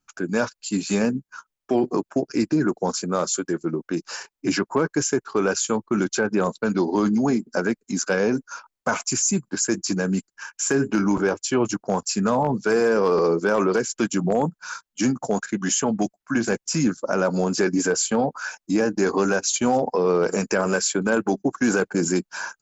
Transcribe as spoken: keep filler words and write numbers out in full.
partenaires qui viennent pour, pour aider le continent à se développer. Et je crois que cette relation que le Tchad est en train de renouer avec Israël participe de cette dynamique, celle de l'ouverture du continent vers, euh, vers le reste du monde, d'une contribution beaucoup plus active à la mondialisation et à des relations euh, internationales beaucoup plus apaisées.